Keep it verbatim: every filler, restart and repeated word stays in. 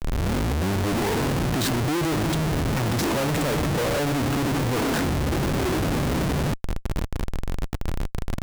disobedient and disqualified for every good work.